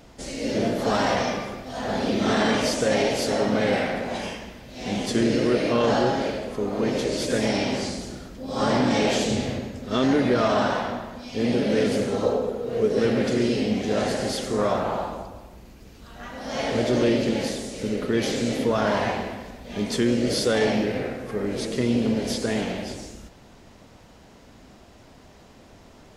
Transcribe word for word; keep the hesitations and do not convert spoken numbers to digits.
to the flag of the United States of America, and to the republic for which it stands, one nation, under God, indivisible, with liberty and justice for all. I pledge allegiance to the Christian flag and to the Savior, for whose kingdom it stands,